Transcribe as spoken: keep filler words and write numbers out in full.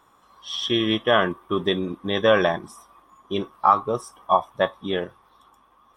She returned to the Netherlands in August of that year.